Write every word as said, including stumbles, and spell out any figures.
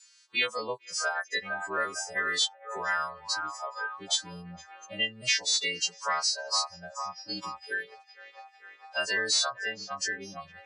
We overlook the fact that in growth there is ground to be covered between an initial stage of process and a completing period. That there is something intervening